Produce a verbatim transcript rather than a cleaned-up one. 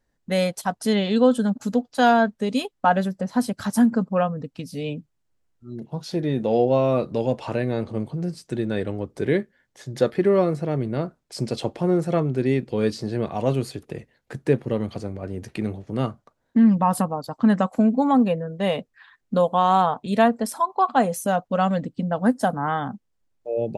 내 잡지를 읽어주는 구독자들이 말해줄 때 사실 가장 큰 보람을 느끼지. 음, 확실히 너가 너가 발행한 그런 콘텐츠들이나 이런 것들을 진짜 필요한 사람이나 진짜 접하는 사람들이 너의 진심을 알아줬을 때 그때 보람을 가장 많이 느끼는 거구나. 응, 맞아, 맞아. 근데 나 궁금한 게 있는데, 너가 일할 때 성과가 있어야 보람을 느낀다고 했잖아. 어,